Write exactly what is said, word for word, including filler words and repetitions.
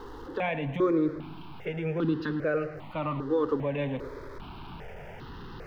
butaali jooni e ɗi ngoni caggal karot gooto boɗeejo